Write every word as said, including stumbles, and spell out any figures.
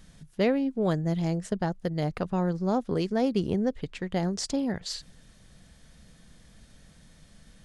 very one that hangs about the neck of our lovely lady in the picture downstairs.